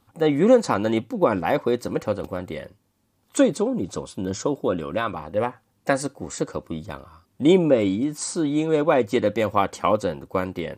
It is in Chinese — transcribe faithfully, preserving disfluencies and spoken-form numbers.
但舆论场呢，你不管来回怎么调整观点，最终你总是能收获流量吧，对吧？但是股市可不一样啊，你每一次因为外界的变化调整观点，